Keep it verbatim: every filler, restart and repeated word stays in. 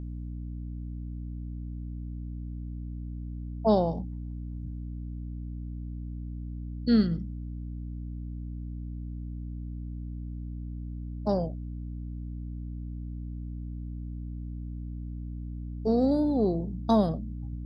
어. 음. 어. 오. 어.